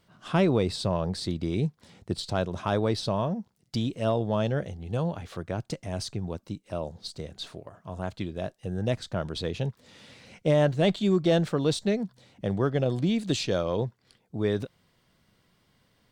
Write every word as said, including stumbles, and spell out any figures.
Highway Song C D that's titled Highway Song, D L Weiner. And you know, I forgot to ask him what the L stands for. I'll have to do that in the next conversation. And thank you again for listening. And we're going to leave the show with